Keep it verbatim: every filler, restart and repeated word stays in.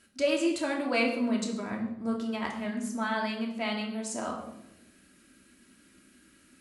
Daisy turned away from Winterbourne, looking at him, smiling and fanning herself.